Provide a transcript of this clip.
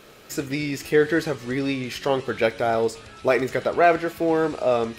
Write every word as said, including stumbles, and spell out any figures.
of these characters have really strong projectiles. Lightning's got that Ravager form, um,